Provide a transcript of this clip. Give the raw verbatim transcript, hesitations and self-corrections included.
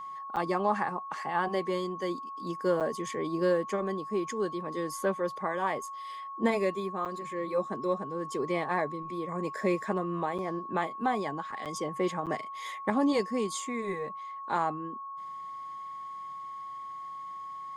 啊，阳光海海岸那边的一个就是一个专门你可以住的地方，就是 Surfers Paradise， 那个地方就是有很多很多的酒店 Airbnb， 然后你可以看到满眼满蔓延的海岸线，非常美。然后你也可以去啊。嗯